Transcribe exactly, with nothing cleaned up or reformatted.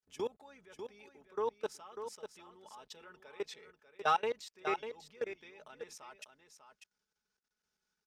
જો કોઈ વ્યક્તિ ઉપરોક્ત સાત સત્યોનું આચરણ કરે છે ત્યારે જ તે યોગ્ય રીતે અને સાચ અને સાચ